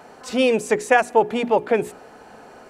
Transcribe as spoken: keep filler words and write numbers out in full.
Teams, successful people,